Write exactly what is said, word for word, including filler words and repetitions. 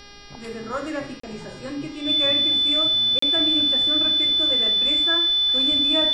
desde el rol de la fiscalización que tiene que haber ejercido esta administración respecto de la empresa que hoy en día